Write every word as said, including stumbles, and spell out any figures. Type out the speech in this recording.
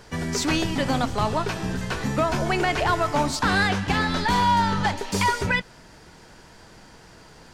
Sweeter than a flower, growing by the hour goes. I got love every